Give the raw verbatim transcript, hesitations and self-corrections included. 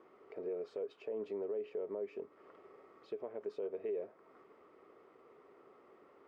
candela, so it's changing the ratio of motion. So if I have this over here,